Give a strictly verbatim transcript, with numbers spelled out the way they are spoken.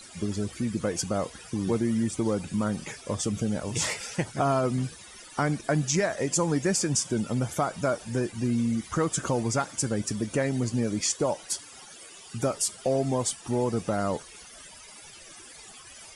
there was a few debates about mm. whether you used the word mank or something else. um, and and yet, it's only this incident and the fact that the, the protocol was activated, the game was nearly stopped, that's almost brought about